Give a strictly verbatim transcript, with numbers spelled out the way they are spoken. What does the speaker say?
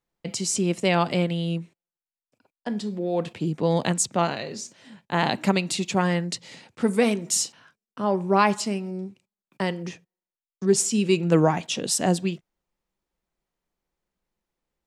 to see if there are any untoward people and spies uh, coming to try and prevent our writing and receiving the righteous as we